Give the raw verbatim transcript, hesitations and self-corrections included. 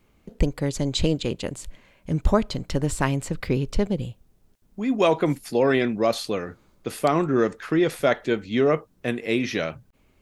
thinkers and change agents, important to the science of creativity. We welcome Florian Russler, the founder of CreEffective Europe and Asia,